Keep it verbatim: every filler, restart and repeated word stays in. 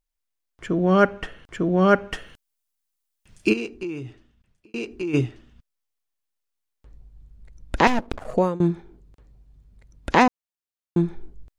To what? To what? E e e. Bapquam. Bapquam.